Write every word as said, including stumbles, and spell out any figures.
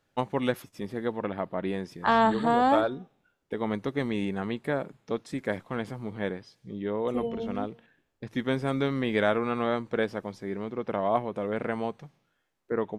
más por la eficiencia que por las apariencias. Yo como Ajá, tal, te comento que mi dinámica tóxica es con esas mujeres. Y yo en lo sí. personal estoy pensando en migrar a una nueva empresa, conseguirme otro trabajo, tal vez remoto, pero